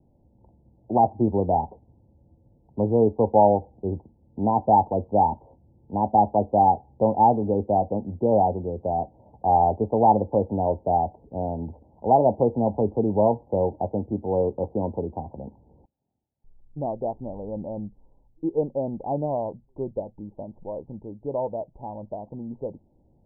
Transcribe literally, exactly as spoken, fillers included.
lots of people are back. Missouri football is not back like that. Not back like that. Don't aggregate that. Don't dare aggregate that. Uh, just a lot of the personnel is back, and a lot of that personnel played pretty well, so I think people are, are feeling pretty confident. No, definitely, and, and and and I know how good that defense was, and to get all that talent back. I mean, you said